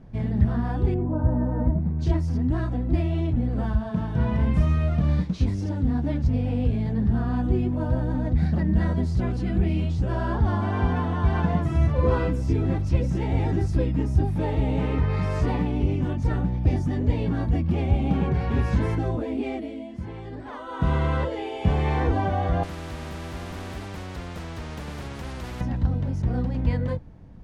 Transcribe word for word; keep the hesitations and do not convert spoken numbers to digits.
In Hollywood, just another name in lights. Just another day in Hollywood, another star to reach the heights. Once you have tasted the sweetness of fame, staying on top is the name of the game. It's just the way it is in Hollywood. Are always glowing and the